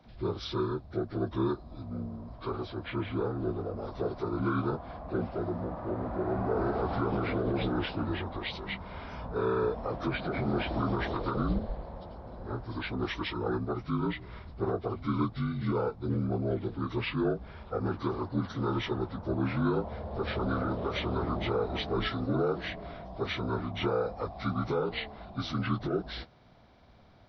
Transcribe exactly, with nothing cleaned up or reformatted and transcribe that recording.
per ser tot el que, que reflexeix ja en la de la Carta de Lleida, com podem veure aquí a les dades de les feines aquestes. Eh, aquestes són les feines que tenim, eh, perquè són les que senyalen partides, però a partir d'aquí hi ha un manual d'aplicació amb el que recull quina ha de ser la tipologia per senyalitzar espais singulars, per senyalitzar activitats i fins i tot